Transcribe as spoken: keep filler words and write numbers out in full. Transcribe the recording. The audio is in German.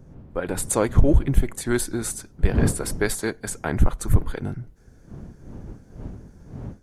Weil das Zeug hochinfektiös ist, wäre es das Beste, es einfach zu verbrennen.